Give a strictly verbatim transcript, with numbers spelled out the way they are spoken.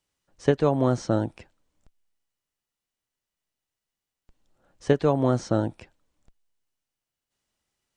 sept heures moins cinq. sept heures moins cinq.